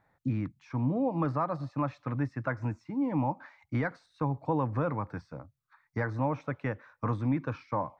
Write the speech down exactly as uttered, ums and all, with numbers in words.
І чому ми зараз усі наші традиції так знецінюємо, і як з цього кола вирватися? Як, знову ж таки, розуміти, що